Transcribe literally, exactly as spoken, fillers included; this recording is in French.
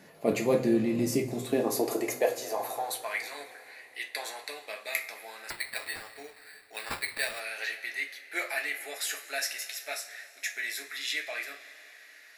Enfin, tu vois, de les laisser construire un centre d'expertise en France, par exemple, et de temps en temps, bah, bam, t'envoies un inspecteur des impôts ou un inspecteur R G P D qui peut aller voir sur place qu'est-ce qui se passe. Ou tu peux les obliger, par exemple,